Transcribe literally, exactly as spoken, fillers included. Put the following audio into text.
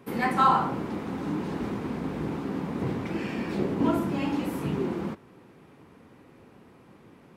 And that's all.